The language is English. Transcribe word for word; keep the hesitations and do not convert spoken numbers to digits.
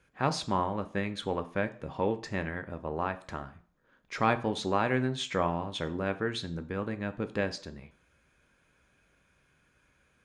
How small a things will affect the whole tenor of a lifetime. Trifles lighter than straws are levers in the building up of destiny.